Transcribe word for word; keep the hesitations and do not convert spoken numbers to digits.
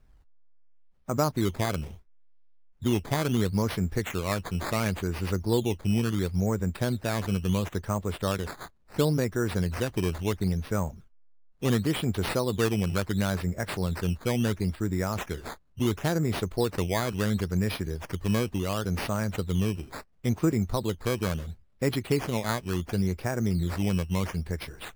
About the Academy. The Academy of Motion Picture Arts and Sciences is a global community of more than ten thousand of the most accomplished artists, filmmakers and executives working in film. In addition to celebrating and recognizing excellence in filmmaking through the Oscars, the Academy supports a wide range of initiatives to promote the art and science of the movies, including public programming, educational outreach and the Academy Museum of Motion Pictures.